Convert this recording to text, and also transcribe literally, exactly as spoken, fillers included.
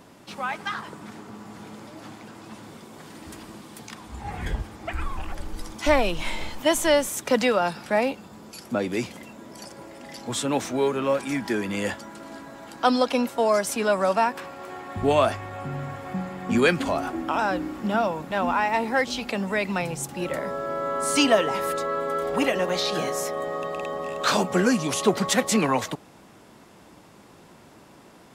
Try that. Hey, this is Kadua, right? Maybe. What's an off-worlder like you doing here? I'm looking for Silo Rovak. Why? You Empire? Uh, no, no. I, I heard she can rig my speeder. Silo left. We don't know where she is. Can't believe you're still protecting her after...